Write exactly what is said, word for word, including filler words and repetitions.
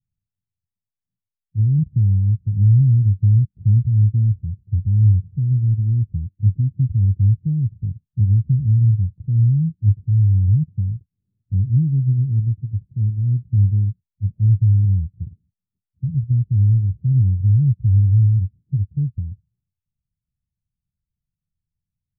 Rowland theorized that man-made organic compound gases combine with solar radiation to decompose in the stratosphere, releasing atoms of chlorine and chlorine monoxide that are individually able to destroy large numbers of ozone molecules. That was back in the early seventies when I was trying to learn how to hit a curveball.